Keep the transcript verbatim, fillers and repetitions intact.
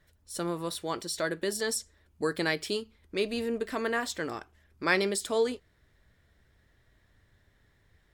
Some of us want to start a business, work in I T, maybe even become an astronaut. My name is Toli.